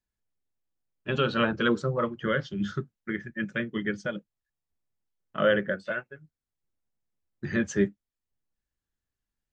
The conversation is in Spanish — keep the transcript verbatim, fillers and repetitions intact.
Entonces a la gente le gusta jugar mucho a eso, ¿no? Porque entra en cualquier sala. A ver, cantante. Sí.